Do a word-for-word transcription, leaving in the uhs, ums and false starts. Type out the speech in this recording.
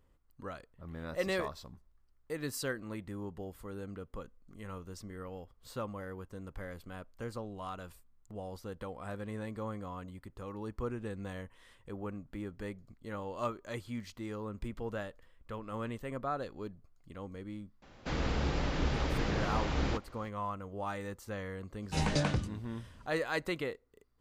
Right. I mean, that's it, awesome. It is certainly doable for them to put, you know, this mural somewhere within the Paris map. There's a lot of walls that don't have anything going on. You could totally put it in there. It wouldn't be a big, you know, a, a huge deal, and people that don't know anything about it would, you know, maybe you know, figure out what's going on and why it's there and things like that. Mm-hmm. I, I think it